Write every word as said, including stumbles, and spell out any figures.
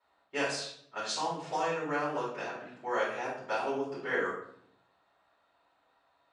Yes, I saw him flying around like that before I had the battle with the bear.